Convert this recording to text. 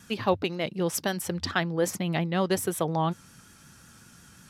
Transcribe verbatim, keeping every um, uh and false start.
hoping that you'll spend some time listening. I know this is a long